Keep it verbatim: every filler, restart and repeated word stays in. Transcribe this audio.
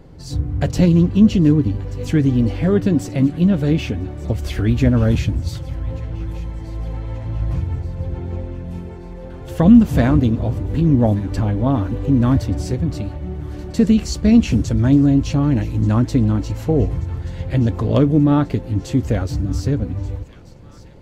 attaining ingenuity through the inheritance and innovation of three generations. From the founding of Pingrong, Taiwan in nineteen seventy, to the expansion to mainland China in nineteen ninety-four, and the global market in two thousand seven,